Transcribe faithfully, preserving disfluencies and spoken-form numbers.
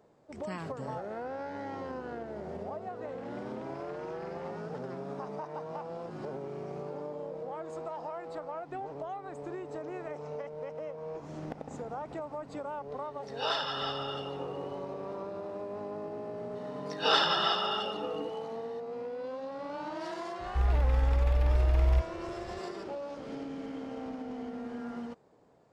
Tada. Olha, velho. O Alisson da Hornet agora deu um pau na street ali, velho. Será que eu vou tirar a prova agora?